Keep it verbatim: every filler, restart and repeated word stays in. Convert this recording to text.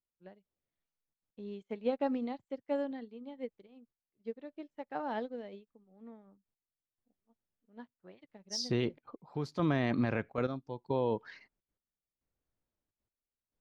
Populares. Y salía a caminar cerca de unas líneas de tren. Yo creo que él sacaba algo de ahí, como uno, unos- unas tuercas, grandes Sí, tuercas. ju- justo me, me recuerda un poco